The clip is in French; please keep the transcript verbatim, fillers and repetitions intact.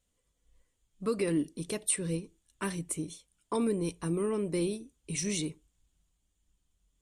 Bogle est capturé, arrêté, emmené à Morant Bay et jugé.